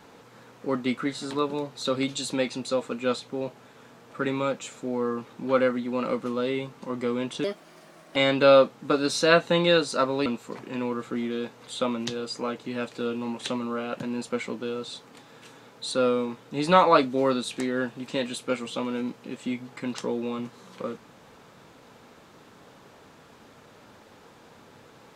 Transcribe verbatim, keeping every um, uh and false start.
or decrease his level, so he just makes himself adjustable pretty much for whatever you want to overlay or go into. Yeah. And uh, but the sad thing is, I believe in, for, in order for you to summon this, like you have to normal summon Rat and then special this. So he's not like Boar the Spear. You can't just special summon him if you control one. But